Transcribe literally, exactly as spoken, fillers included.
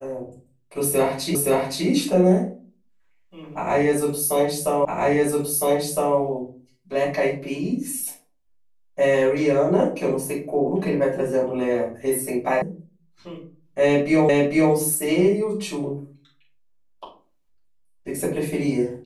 pro seu arti seu artista, né? Uhum. Aí as opções são, aí as opções são Black Eyed Peas, é, Rihanna, que eu não sei como que ele vai trazer a mulher recém-parida, Hum. é, Beyon- é, Beyoncé e U dois. O que que você preferia?